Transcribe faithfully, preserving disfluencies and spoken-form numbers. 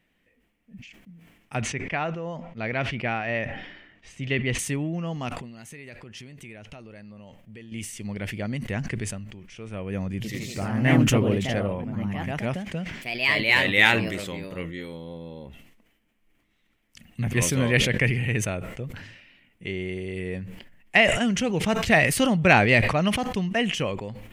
azzeccato, la grafica è stile P S uno ma con una serie di accorgimenti che in realtà lo rendono bellissimo graficamente, anche pesantuccio, se la vogliamo dire sì, tutta. Sì, non è un gioco leggero come Minecraft. Minecraft. Cioè, le albi, le, le albi sono proprio... Una P S uno so, riesce a caricare, esatto. E... È, è un gioco fatto, cioè sono bravi, ecco, hanno fatto un bel gioco.